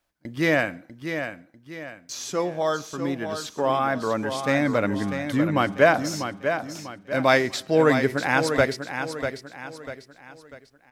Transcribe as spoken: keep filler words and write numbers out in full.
Again, again, again. So hard for me to describe or understand, but I'm going to do my best. And by exploring different aspects, different aspects, different aspects, different aspects.